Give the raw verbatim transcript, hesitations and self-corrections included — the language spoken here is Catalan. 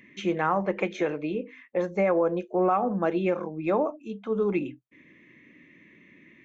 original d'aquest jardí es deu a Nicolau Maria Rubió i Tudurí.